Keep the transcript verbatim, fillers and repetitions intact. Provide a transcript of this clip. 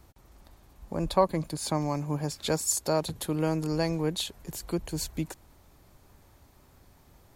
When talking to someone who has just started to learn the language, it's good to speak